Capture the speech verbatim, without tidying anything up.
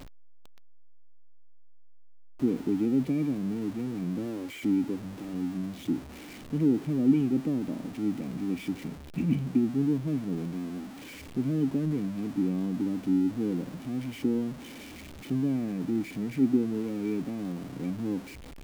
对，我觉得家长没有监管到是一个很大的因素。但是我看到另一个报道，就是讲这个事情，一个公众号上的文章嘛，就他的观点还比较比较独特的。他是说，现在就是城市规模越来越大了，然后